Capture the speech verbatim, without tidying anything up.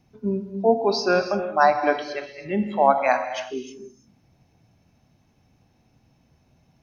Krokusse und Maiglöckchen in den Vorgärten sprießen.